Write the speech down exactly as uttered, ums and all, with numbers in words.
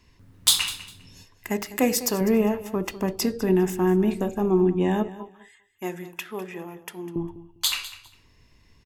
Katika historia, Fort Portico inafahamika kama mojawapo ya vituo vya watumwa.